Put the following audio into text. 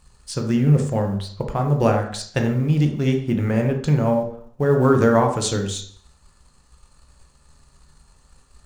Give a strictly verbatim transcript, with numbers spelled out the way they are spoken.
of the uniforms upon the blacks, and immediately he demanded to know where were their officers.